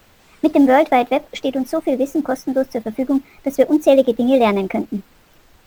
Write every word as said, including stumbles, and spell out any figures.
Mit dem World Wide Web steht uns so viel Wissen kostenlos zur Verfügung, dass wir unzählige Dinge lernen könnten.